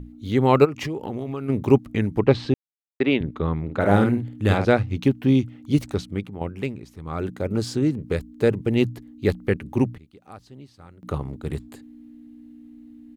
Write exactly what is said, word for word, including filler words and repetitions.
یہِ ماڈل چھُ عموٗمَن گروپ ان پٹَس سۭتۍ بہتریٖن کٲم کران، لہذا ہٮ۪کِو تُہۍ یِتھۍ قٕسمٕک ماڈلنگ استعمال کرنہٕ سۭتۍ بہتر بٔنِتھ یَتھ پٮ۪ٹھ گروپ ہٮ۪کہِ آسٲنی سان کٲم کٔرِتھ۔